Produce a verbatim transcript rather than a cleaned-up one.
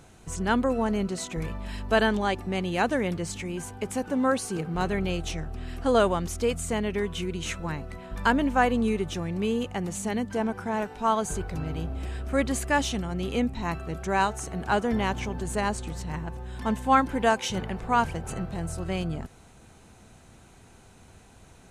It's number one industry, but unlike many other industries, it's at the mercy of Mother Nature. Hello, I'm State Senator Judy Schwenk. I'm inviting you to join me and the Senate Democratic Policy Committee for a discussion on the impact that droughts and other natural disasters have on farm production and profits in Pennsylvania.